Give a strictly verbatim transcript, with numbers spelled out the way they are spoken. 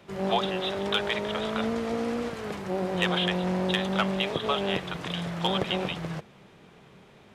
восемьдесят вдоль перекрестка. Лево шесть. Через трамплин усложняется путь. Полудлинный.